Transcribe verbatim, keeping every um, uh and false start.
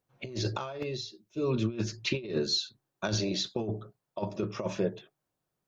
His eyes filled with tears as he spoke of the Prophet.